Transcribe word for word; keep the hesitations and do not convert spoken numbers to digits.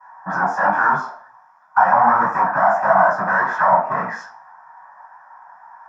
In centers, I don't really think Pascal has a very strong case.